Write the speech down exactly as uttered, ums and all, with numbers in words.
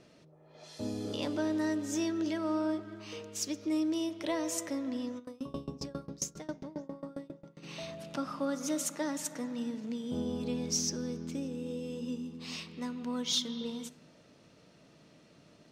Небо над землей, цветными красками мы идем с тобой в поход за сказками. В мире суеты нам больше мест.